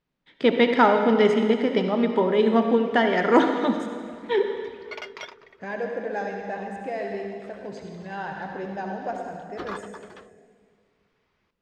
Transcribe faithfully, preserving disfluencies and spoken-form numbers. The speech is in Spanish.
Qué pecado con decirle que tengo a mi pobre hijo a punta de arroz. Claro, pero la ventaja es que a él le gusta cocinar. Aprendamos bastante recetas.